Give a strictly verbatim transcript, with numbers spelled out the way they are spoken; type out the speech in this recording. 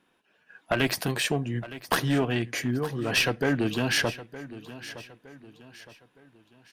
À l'extinction du prieuré-cure, la chapelle devient chapelle.